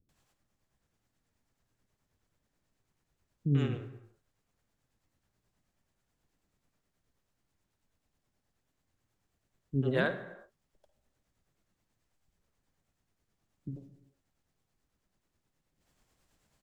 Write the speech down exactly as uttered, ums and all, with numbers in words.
Mm, Mm, ya. ¿ya?